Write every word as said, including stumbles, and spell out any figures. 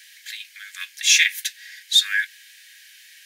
feet move up the shift. So